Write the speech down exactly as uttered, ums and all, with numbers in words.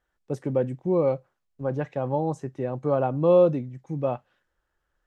Parce que, bah, du coup, heu, on va dire qu'avant, c'était un peu à la mode et que du coup, bah